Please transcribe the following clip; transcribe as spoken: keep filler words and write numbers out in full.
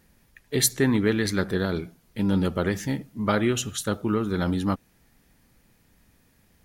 Este nivel es lateral, en donde aparece varios obstáculos de la misma